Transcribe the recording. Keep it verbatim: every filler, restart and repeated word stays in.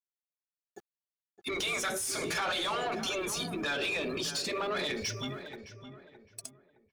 Im Gegensatz zum Carillon dienen sie in der Regel nicht dem manuellen Spiel.